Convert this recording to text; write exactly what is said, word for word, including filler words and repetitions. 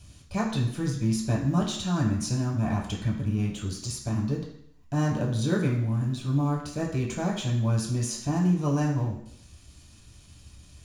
Captain Frisbee spent much time in Sonoma after Company H was disbanded, and observing ones remarked that the attraction was Miss Fanny Vallejo.